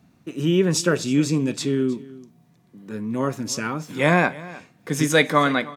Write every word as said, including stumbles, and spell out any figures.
he even starts using the two, the north and south. Yeah, because he's like going like